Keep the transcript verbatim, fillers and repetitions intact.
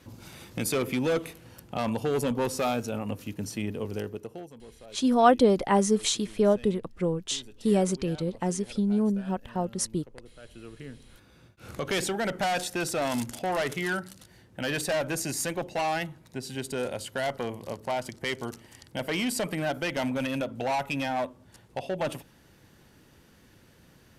And so if you look, um, the holes on both sides, I don't know if you can see it over there, but the holes on both sides... She halted as if she feared to approach. He hesitated as if he knew not how to speak. Okay, so we're going to patch this um, hole right here. And I just have, this is single ply. This is just a, a scrap of, of plastic paper. Now if I use something that big, I'm going to end up blocking out a whole bunch of...